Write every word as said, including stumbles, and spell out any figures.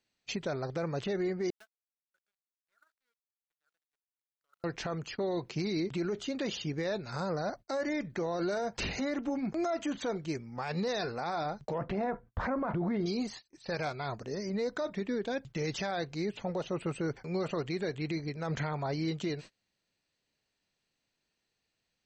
치다 락달 마체비비 참초기 딜로친다 시베 나라 아리 돌라 테르붐 나주sam기 마네라 고테 파르마 누구니 세라나브레 이네가 되도다 대차기 송고소소소 응어소 디다 디리기 남차마 인진